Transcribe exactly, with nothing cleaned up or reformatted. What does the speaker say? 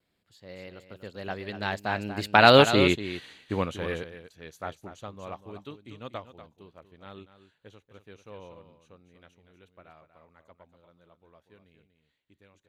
pues, eh, los precios de la vivienda están disparados y, y bueno, se, se, se está expulsando a la juventud y no tan juventud. Al final esos precios son, son inasumibles para, para una capa muy grande de la población y, y tenemos que